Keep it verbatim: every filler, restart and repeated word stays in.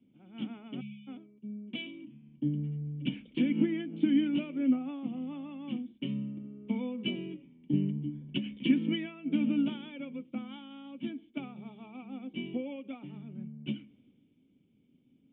Take me into your loving arms, oh Lord. Kiss me under the light of a thousand stars, oh darling.